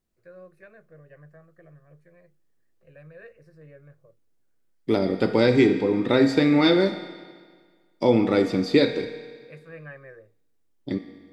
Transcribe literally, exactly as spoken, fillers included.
Estas dos opciones, pero ya me está dando que la mejor opción es el A M D, ese sería el mejor. Claro, te puedes ir por un Ryzen nueve o un Ryzen siete. Eso es en A M D. En